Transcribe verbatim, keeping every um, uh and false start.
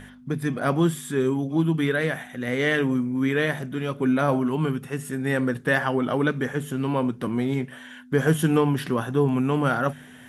بتبقى بص وجوده بيريح العيال وبيريح الدنيا كلها، والام بتحس ان هي مرتاحة، والاولاد بيحسوا ان هم مطمنين، بيحسوا انهم مش لوحدهم، انهم يعرفوا